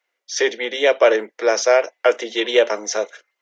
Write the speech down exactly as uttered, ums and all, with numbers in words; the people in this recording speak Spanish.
Serviría para emplazar artillería avanzada.